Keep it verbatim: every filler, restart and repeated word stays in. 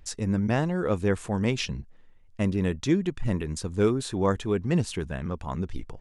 in the manner of their formation, and in a due dependence of those who are to administer them upon the people.